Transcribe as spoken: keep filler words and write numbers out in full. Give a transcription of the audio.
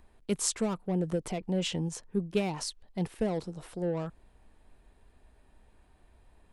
It struck one of the technicians, who gasped and fell to the floor.